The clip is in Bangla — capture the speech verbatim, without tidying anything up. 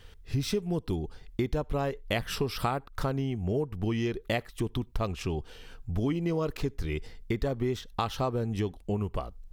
হিসেব মতো এটা প্রায় একশো ষাট খানি মোট বইয়ের এক চতুর্থাংশ। বই নেওয়ার ক্ষেত্রে এটা বেশ আশাব্যঞ্জক অনুপাত।